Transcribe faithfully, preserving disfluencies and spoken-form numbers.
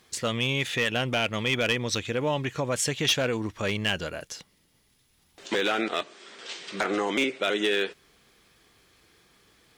اسلامی فعلا برنامه‌ای برای مذاکره با آمریکا و سه کشور اروپایی ندارد. فعلا برنامه‌ای برای